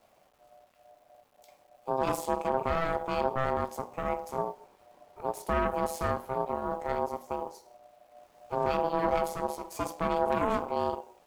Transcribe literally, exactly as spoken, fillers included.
Unless you can go out there and learn lots of character and starve yourself and do all kinds of things. And maybe you'll have some success, but invariably